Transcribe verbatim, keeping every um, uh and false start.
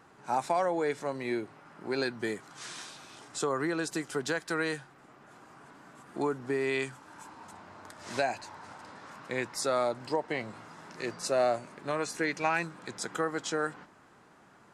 How far away from you will it be? So a realistic trajectory would be that. It's uh, dropping. It's uh, not a straight line, it's a curvature.